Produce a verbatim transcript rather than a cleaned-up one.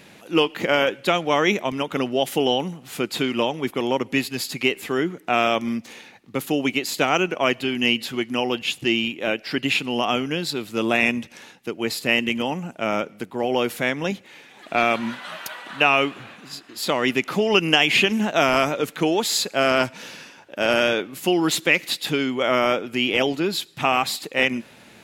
Look, uh, don't worry, I'm not going to waffle on for too long. We've got a lot of business to get through. Um, before we get started, I do need to acknowledge the uh, traditional owners of the land that we're standing on, uh, the Grollo family. Um, no, sorry, the Kulin Nation, uh, of course. Uh, uh, full respect to uh, the elders, past and